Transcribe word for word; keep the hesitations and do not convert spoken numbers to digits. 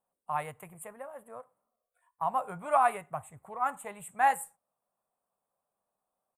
Ayette kimse bilemez diyor. Ama öbür ayet bak şimdi Kur'an çelişmez.